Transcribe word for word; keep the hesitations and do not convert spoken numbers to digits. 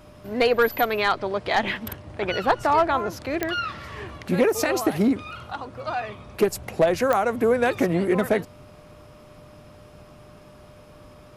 neighbors coming out to look at him, thinking, is that dog on the scooter? Do you get a sense that he oh, good. gets pleasure out of doing that? Can you, in effect...